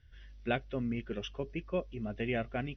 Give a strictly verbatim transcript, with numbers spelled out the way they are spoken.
Plancton microscópico y materia orgánica